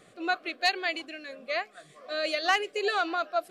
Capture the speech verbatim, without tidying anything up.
ತುಂಬಾ ಪ್ರಿಪೇರ್ ಮಾಡಿದ್ರು ನನಗೆ ಎಲ್ಲ ರೀತಿಲೂ ಅಮ್ಮ ಅಪ್ಪ